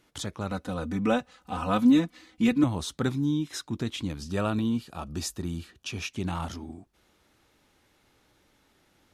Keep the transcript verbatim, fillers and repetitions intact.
překladatele Bible a hlavně jednoho z prvních skutečně vzdělaných a bystrých češtinářů.